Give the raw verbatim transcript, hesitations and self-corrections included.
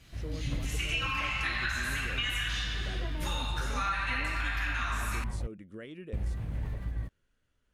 So degraded and